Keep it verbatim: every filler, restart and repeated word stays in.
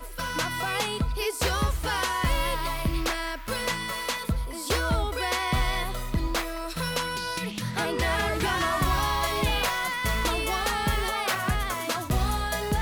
My fight is your fight. My breath is your breath. When you're hurt, I'm not gonna want it. My one life, my one life.